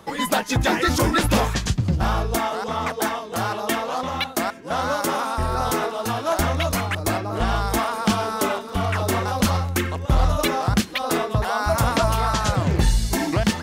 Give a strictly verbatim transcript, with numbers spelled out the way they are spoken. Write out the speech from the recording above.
Значит, я еще не сдох.